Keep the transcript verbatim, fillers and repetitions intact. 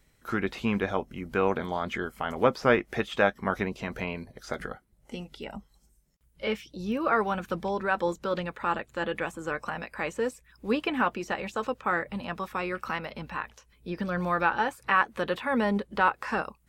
recruit a team to help you build and launch your final website, pitch deck, marketing campaign, et cetera. Thank you. If you are one of the bold rebels building a product that addresses our climate crisis, we can help you set yourself apart and amplify your climate impact. You can learn more about us at the determined dot co.